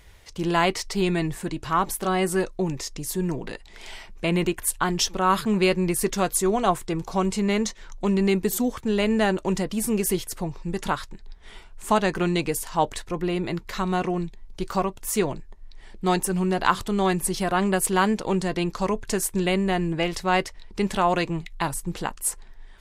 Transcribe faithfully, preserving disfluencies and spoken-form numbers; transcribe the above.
Die Leitthemen für die Papstreise und die Synode. Benedikts Ansprachen werden die Situation auf dem Kontinent und in den besuchten Ländern unter diesen Gesichtspunkten betrachten. Vordergründiges Hauptproblem in Kamerun, die Korruption. neunzehnhundertachtundneunzig errang das Land unter den korruptesten Ländern weltweit den traurigen ersten Platz.